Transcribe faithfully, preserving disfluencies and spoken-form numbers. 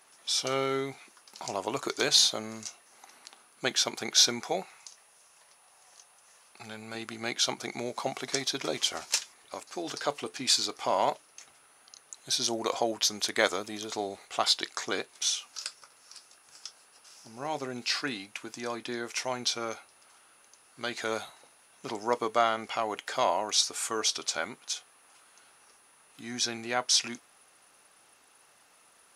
So I'll have a look at this and make something simple, and then maybe make something more complicated later. I've pulled a couple of pieces apart. This is all that holds them together, these little plastic clips. I'm rather intrigued with the idea of trying to make a little rubber band powered car as the first attempt, using the absolute